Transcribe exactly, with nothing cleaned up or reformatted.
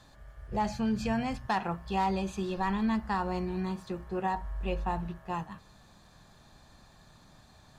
Las funciones parroquiales se llevaron a cabo en una estructura prefabricada.